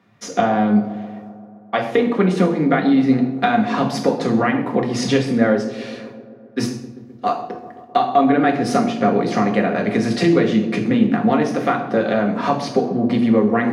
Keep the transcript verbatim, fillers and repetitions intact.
Um, I think when he's talking about using um, HubSpot to rank, what he's suggesting there is, this, uh, I'm going to make an assumption about what he's trying to get at there, because there's two ways you could mean that. One is the fact that um, HubSpot will give you a rank